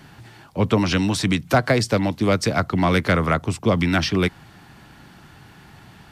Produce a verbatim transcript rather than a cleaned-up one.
o tom, že musí byť taká istá motivácia, ako má lekár v Rakúsku, aby naši lekár